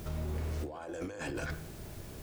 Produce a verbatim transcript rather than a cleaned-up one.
وعلى مهلك.